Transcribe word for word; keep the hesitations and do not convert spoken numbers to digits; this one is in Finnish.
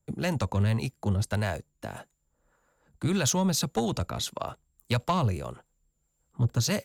lentokoneen ikkunasta näyttää. Kyllä Suomessa puuta kasvaa, ja paljon, mutta se